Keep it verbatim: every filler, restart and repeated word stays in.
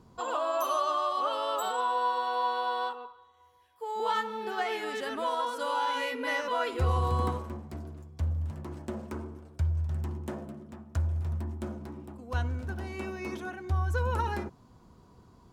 Cuando eu gemoso aí me voy yo. Quando eu